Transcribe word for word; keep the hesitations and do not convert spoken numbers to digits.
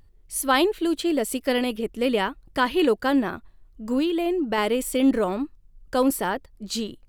Swine फ्लूची लसीकरणे घेतलेल्या काही लोकांना गुइलेन बॅरे सिंड्रोम कंसात जी.